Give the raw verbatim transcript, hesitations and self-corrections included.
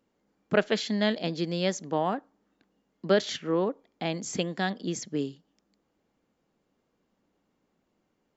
Professional Engineers Board, Birch Road, and Sengkang East Way.